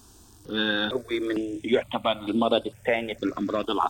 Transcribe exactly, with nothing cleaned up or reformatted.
هو من يعتبر المرض الثاني بالأمراض العصبية